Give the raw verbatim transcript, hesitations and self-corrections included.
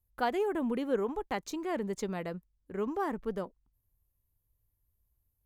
கதையோட முடிவு ரொம்ப டச்சிங்கா இருந்துச்சு மேடம். ரொம்ப அற்புதம்.